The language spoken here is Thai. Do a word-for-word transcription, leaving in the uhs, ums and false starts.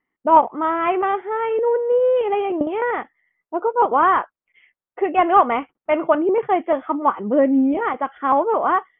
ดอกไม้มาให้นู่นนี่อะไรอย่างเงี้ยแล้วก็แบบว่าคือแกนึกออกไหมเป็นคนที่ไม่เคยเจอคำหวานเบอร์นี้อะจากเขาแบบว่า